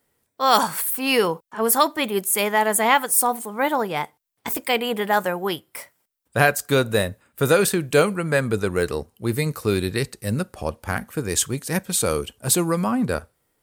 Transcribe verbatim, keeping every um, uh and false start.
Oh, phew. I was hoping you'd say that as I haven't solved the riddle yet. I think I need another week. That's good then. For those who don't remember the riddle, we've included it in the pod pack for this week's episode as a reminder.